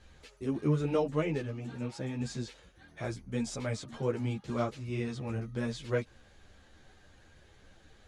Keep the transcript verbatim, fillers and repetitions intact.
it, it was a no-brainer to me, you know what I'm saying? This is has been somebody supported me throughout the years, one of the best records.